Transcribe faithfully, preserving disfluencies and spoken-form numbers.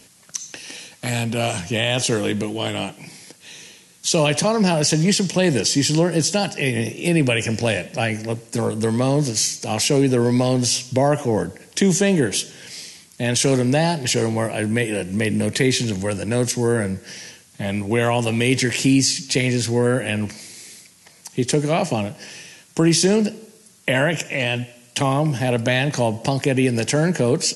And, uh, yeah, it's early, but why not? So I taught him how. I said, you should play this. You should learn. It's not, anybody can play it. Like the, the Ramones, I'll show you the Ramones bar chord, two fingers. And showed him that, and showed him where I made, I made notations of where the notes were and and where all the major keys changes were, and he took off on it. Pretty soon, Eric and Tom had a band called Punk Eddie and the Turncoats,